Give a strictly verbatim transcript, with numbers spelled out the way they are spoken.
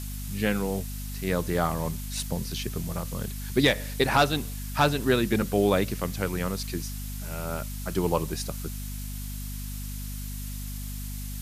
general T L D R on sponsorship and what I've learned. But yeah, it hasn't hasn't really been a ball ache, if I'm totally honest, because uh, I do a lot of this stuff with